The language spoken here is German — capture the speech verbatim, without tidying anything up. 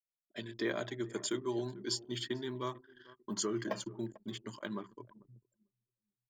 Eine derartige Verzögerung ist nicht hinnehmbar und sollte in Zukunft nicht noch einmal vorkommen.